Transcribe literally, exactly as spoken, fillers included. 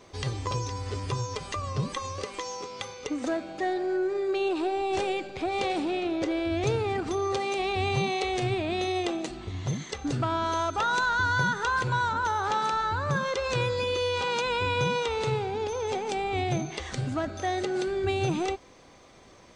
वतन में है ठहरे हुए बाबा हमारे लिए, वतन में है